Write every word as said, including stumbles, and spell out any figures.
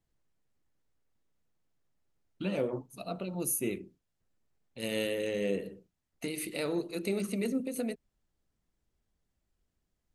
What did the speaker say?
Léo, eu vou falar para você. É, teve, é, eu, eu tenho esse mesmo pensamento